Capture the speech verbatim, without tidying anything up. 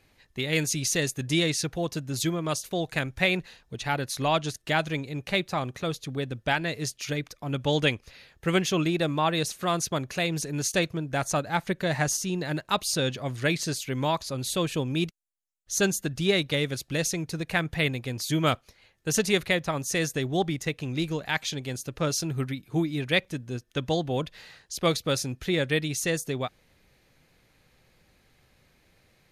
The A N C says the D A supported the Zuma Must Fall campaign, which had its largest gathering in Cape Town, close to where the banner is draped on a building. Provincial leader Marius Fransman claims in the statement that South Africa has seen an upsurge of racist remarks on social media since the D A gave its blessing to the campaign against Zuma. The City of Cape Town says they will be taking legal action against the person who re- who erected the, the billboard. Spokesperson Priya Reddy says they were